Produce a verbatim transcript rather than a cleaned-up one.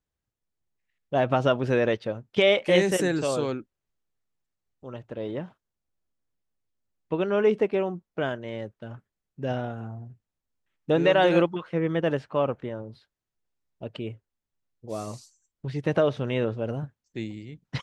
La vez pasada puse derecho. ¿Qué ¿Qué es es el el Sol? Sol? Una estrella. ¿Por qué no leíste que era un planeta? Da. ¿De ¿Dónde era dónde el era? grupo Heavy Metal Scorpions? Aquí. Wow. Pusiste Estados Unidos, ¿verdad? Sí.